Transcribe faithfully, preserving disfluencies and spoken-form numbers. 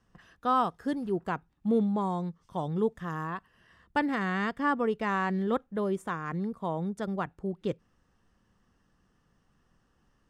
ก็ขึ้นอยู่กับมุมมองของลูกค้าปัญหาค่าบริการรถโดยสารของจังหวัดภูเก็ต